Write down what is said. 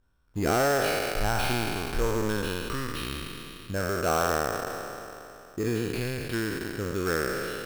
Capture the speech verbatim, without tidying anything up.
The Irish government never died. It is history of the rare.